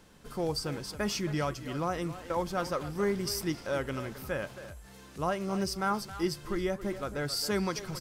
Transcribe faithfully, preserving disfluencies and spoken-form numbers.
awesome, especially with the R G B lighting. It also has that really sleek ergonomic fit. Lighting on this mouse is pretty epic, like there is so much custom